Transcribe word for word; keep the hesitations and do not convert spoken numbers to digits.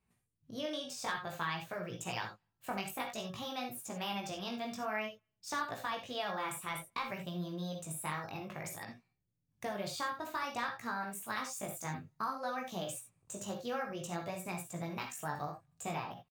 You need Shopify for retail. From accepting payments to managing inventory, Shopify P O S has everything you need to sell in person. Go to shopify.com slash system, all lowercase, to take your retail business to the next level today.